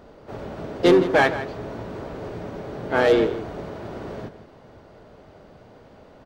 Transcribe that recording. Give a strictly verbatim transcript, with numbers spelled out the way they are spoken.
In fact, I